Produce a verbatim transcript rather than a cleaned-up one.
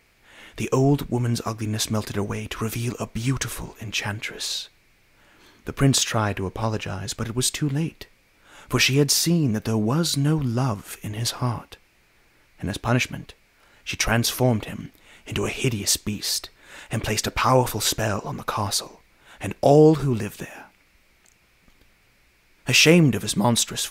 The old woman's ugliness melted away to reveal a beautiful enchantress. The prince tried to apologize, but it was too late, for she had seen that there was no love in his heart, and as punishment, she transformed him into a hideous beast and placed a powerful spell on the castle and all who lived there. Ashamed of his monstrous